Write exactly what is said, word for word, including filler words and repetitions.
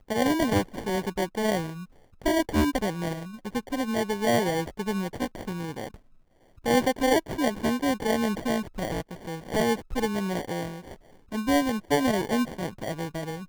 But I don't know if it was a bit brain. Quite a competent man, as he could have never realized given the touch he needed. There was a collection of hungry German transport officers always putting in their ears, and being infernally insolent to everybody.